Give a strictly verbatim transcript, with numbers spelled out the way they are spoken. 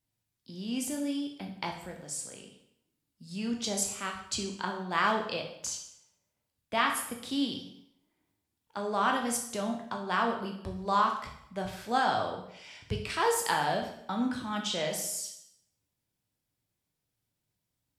easily and effortlessly. You just have to allow it. That's the key. A lot of us don't allow it. We block the flow because of unconscious